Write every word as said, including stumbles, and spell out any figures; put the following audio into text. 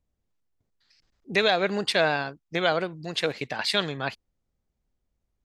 Debe haber mucha, debe haber mucha vegetación, me imagino.